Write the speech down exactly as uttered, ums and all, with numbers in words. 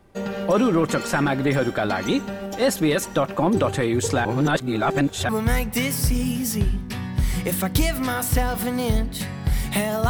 अरु रोचक सामग्रीहरुका लागि s b s dot com dot a u slash nila pen. If I give myself an inch, hell